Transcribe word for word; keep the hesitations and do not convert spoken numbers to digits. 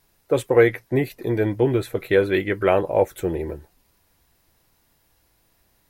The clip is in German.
das Projekt nicht in den Bundesverkehrswegeplan aufzunehmen.